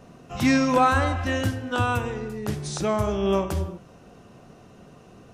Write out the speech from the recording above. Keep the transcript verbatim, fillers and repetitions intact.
You wait the night so long.